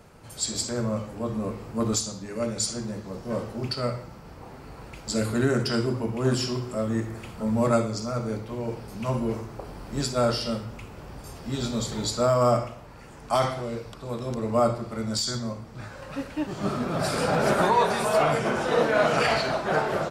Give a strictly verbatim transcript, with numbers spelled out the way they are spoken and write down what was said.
sistema vodno, vodosnabdjevanja srednjeg platoa Kuča. Zahvaljujem Čedu Popoviću, ali on mora da zna da je to mnogo izdašan iznos sredstava ako je to dobro Batu preneseno.